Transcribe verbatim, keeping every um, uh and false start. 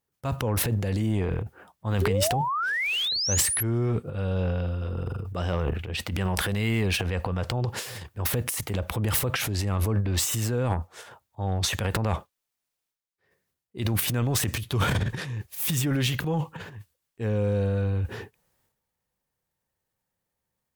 pas pour le fait d'aller euh, en Afghanistan, parce que euh, bah, j'étais bien entraîné, j'avais à quoi m'attendre, mais en fait c'était la première fois que je faisais un vol de six heures en super étendard. Et donc finalement c'est plutôt physiologiquement euh,